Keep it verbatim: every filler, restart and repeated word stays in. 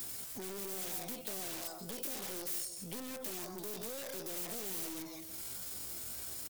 On élève du porc, du perdrix, du mouton, des bœufs et de la volaille.